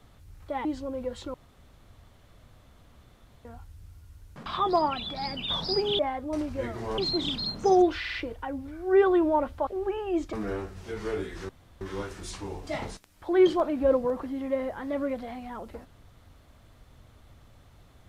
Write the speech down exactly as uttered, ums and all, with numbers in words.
Dad, please let me go snow. Yeah. Come on, Dad, please, Dad, let me go. This, this is bullshit. I really want to fuck. Please, Dad. Oh, man, get ready. Go to life for school. Dad, please let me go to work with you today. I never get to hang out with you.